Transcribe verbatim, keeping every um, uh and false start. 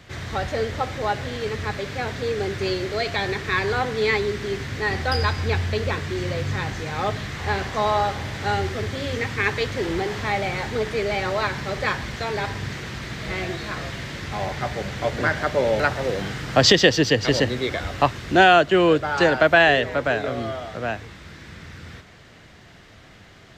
ขอเชิญครอบครัวพี่นะคะไปเที่ยวที่เมืองจีนด้วยกันนะคะรอบนี้ยินดีต้อนรับอย่างเป็นอย่างดีเลยค่ะเดี๋ยวพอคนที่นะคะไปถึงเมืองไทยแล้วเมืองจีนแล้วอ่ะเขาจะต้อนรับแทนค่ะอ๋อครับผมขอบคุณมากครับผมรักครับผม好谢谢谢谢谢谢好那就这样拜拜拜拜嗯拜拜